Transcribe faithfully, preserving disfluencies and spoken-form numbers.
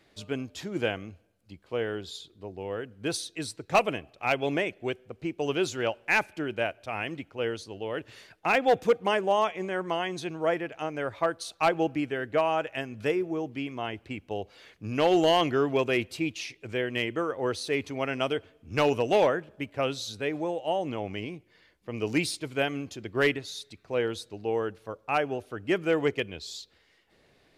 husband to them, declares the Lord. This is the covenant I will make with the people of Israel after that time, declares the Lord. I will put my law in their minds and write it on their hearts. I will be their God, and they will be my people. No longer will they teach their neighbor or say to one another, know the Lord, because they will all know me, from the least of them to the greatest, declares the Lord. For I will forgive their wickedness